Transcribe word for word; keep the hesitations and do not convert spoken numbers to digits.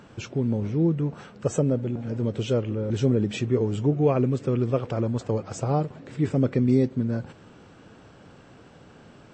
شكون موجود، واتصلنا بهذوما تجار الجمله اللي باش يبيعوا زقوقو على مستوى الضغط على مستوى الاسعار، كيف ثم كميات من